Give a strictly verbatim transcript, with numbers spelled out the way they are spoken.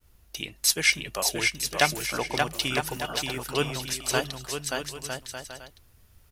Die inzwischen überholten Dampflokomotiven Gründungszeit